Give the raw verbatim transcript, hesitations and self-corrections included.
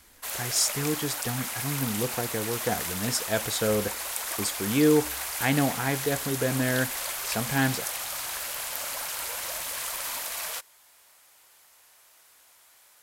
But I still just don't, I don't even look like I work out. And this episode is for you. I know I've definitely been there. Sometimes